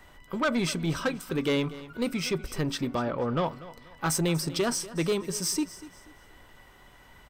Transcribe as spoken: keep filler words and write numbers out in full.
and whether you should be hyped for the game and if you should potentially buy it or not. As the name suggests, the game is a sequel.